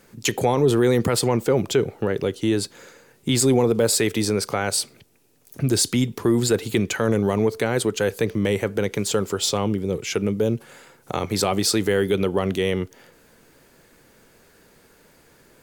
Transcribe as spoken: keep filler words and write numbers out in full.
Jaquan was really impressive on film too, right? Like he is easily one of the best safeties in this class. The speed proves that he can turn and run with guys, which I think may have been a concern for some, even though it shouldn't have been. Um, he's obviously very good in the run game.